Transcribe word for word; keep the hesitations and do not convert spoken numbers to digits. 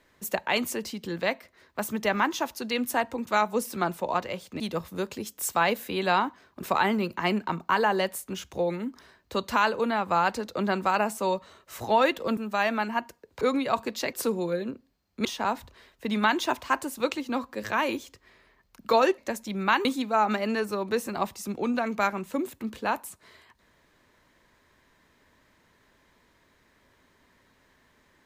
ist der Einzeltitel weg. Was mit der Mannschaft zu dem Zeitpunkt war, wusste man vor Ort echt nicht. Doch wirklich zwei Fehler und vor allen Dingen einen am allerletzten Sprung. Total unerwartet. Und dann war das so Freud und weil man hat irgendwie auch gecheckt zu holen. Für die Mannschaft hat es wirklich noch gereicht. Gold, dass die Mann... Michi war am Ende so ein bisschen auf diesem undankbaren fünften Platz.